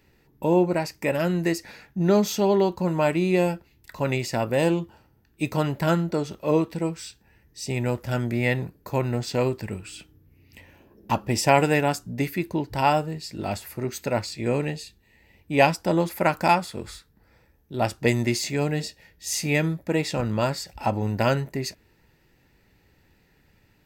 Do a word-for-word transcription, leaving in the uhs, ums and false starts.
Obras grandes, no solo con María, con Isabel y con tantos otros, sino también con nosotros. A pesar de las dificultades, las frustraciones y hasta los fracasos, las bendiciones siempre son más abundantes.